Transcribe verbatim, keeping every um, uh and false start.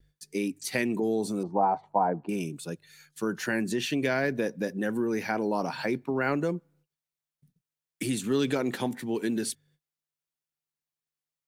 eight, ten goals in his last five games. Like for a transition guy that that never really had a lot of hype around him, he's really gotten comfortable in this.